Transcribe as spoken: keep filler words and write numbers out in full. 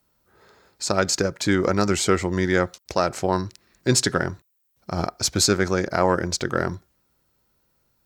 sidestep to another social media platform, Instagram, uh, specifically our Instagram.